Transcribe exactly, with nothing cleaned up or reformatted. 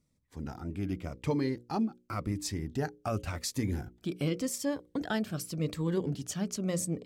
Von der Angelika Thumme am A B C der Alltagsdinge. Die älteste und einfachste Methode, um die Zeit zu messen,